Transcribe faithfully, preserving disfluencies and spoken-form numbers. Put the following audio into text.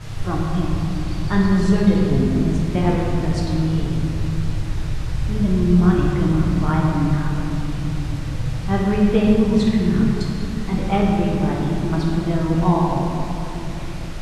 from him and deserted him in his very first need. Even money could not buy him now. Everything was corrupt, and everybody must know all.